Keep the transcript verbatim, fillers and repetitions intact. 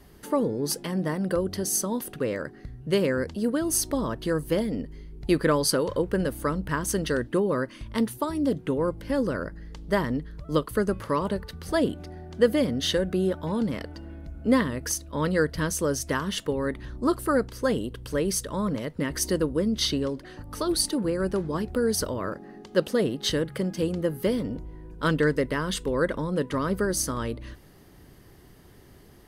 Controls and then go to Software. There, you will spot your V I N. You could also open the front passenger door and find the door pillar. Then, look for the product plate. The V I N should be on it. Next, on your Tesla's dashboard, look for a plate placed on it next to the windshield, close to where the wipers are. The plate should contain the V I N. Under the dashboard on the driver's side,